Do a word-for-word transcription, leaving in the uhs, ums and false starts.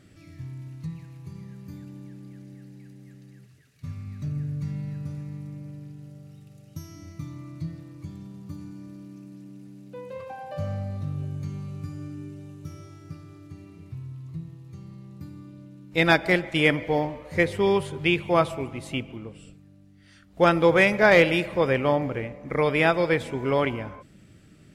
En aquel tiempo Jesús dijo a sus discípulos: Cuando venga el Hijo del Hombre rodeado de su gloria,